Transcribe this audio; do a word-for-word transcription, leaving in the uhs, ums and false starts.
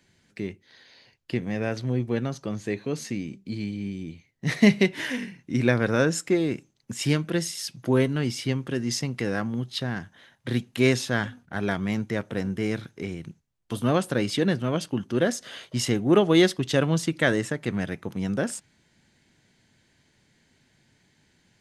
que, que me das muy buenos consejos y, y, y la verdad es que siempre es bueno y siempre dicen que da mucha riqueza a la mente aprender eh, pues nuevas tradiciones, nuevas culturas y seguro voy a escuchar música de esa que me recomiendas.